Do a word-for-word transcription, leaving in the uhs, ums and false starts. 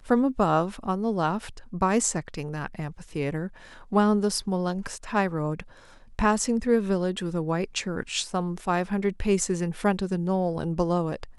From above, on the left, bisecting that amphitheater, wound the Smolensk high road, passing through a village with a white church some five hundred paces in front of the knoll and below it.